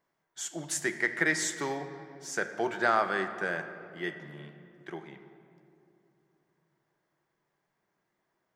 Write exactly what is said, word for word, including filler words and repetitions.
Z úcty ke Kristu se poddávejte jedni druhým.